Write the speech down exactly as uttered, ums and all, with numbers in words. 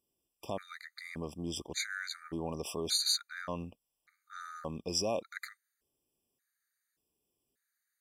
kind of like a game of musical chairs and be one of the first to sit down. Um, is that